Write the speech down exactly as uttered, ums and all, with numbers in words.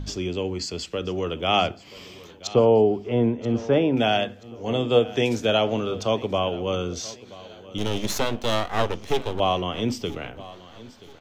is always to spread the word of God. So in, in saying that, one of the things that I wanted to talk about was, you know, you sent uh, out a pic a while on Instagram.